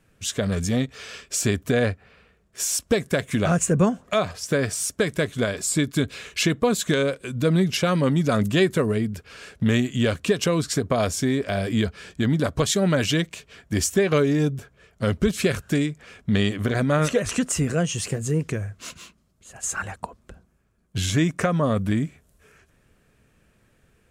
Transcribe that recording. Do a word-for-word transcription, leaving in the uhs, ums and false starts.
du Canadien, c'était spectaculaire. Ah, c'était bon? Ah, c'était spectaculaire. C'est, je sais pas ce que Dominique Ducharme a mis dans le Gatorade, mais il y a quelque chose qui s'est passé. Euh, il, a, il a mis de la potion magique, des stéroïdes, un peu de fierté, mais vraiment... Est-ce que, est-ce que tu iras jusqu'à dire que ça sent la coupe? J'ai commandé